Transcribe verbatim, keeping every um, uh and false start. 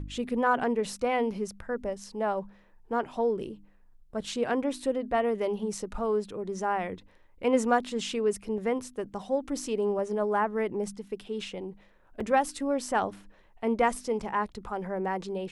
She could not understand his purpose, no, not wholly, but she understood it better than he supposed or desired, inasmuch as she was convinced that the whole proceeding was an elaborate mystification, addressed to herself and destined to act upon her imagination.